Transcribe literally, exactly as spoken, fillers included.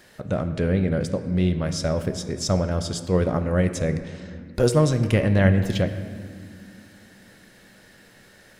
that I'm doing. You know, it's not me, myself, it's it's someone else's story that I'm narrating. But as long as I can get in there and interject